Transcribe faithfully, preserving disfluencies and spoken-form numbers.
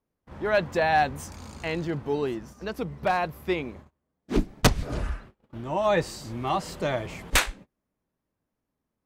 You're at dad's and you're bullies, and that's a bad thing. Nice mustache.